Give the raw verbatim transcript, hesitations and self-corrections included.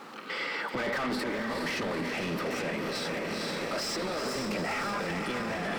When it comes to emotionally painful things, a similar thing can happen in that